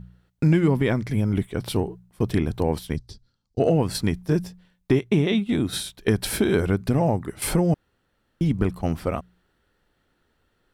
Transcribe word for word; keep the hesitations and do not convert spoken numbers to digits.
Nu har vi äntligen lyckats få till ett avsnitt. Och avsnittet, det är just ett föredrag från bibelkonferens.